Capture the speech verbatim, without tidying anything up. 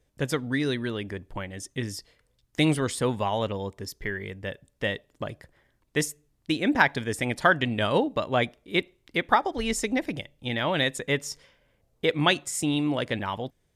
That's a really, really good point. Is is things were so volatile at this period that that like this the impact of this thing, it's hard to know, but like it it probably is significant, you know, and it's it's it might seem like a novelty